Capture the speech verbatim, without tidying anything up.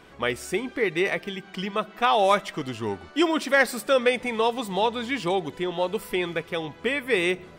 mas sem perder aquele clima caótico do jogo. E o Multiversus também tem novos modos de jogo. Tem o modo Fenda, que é um P V E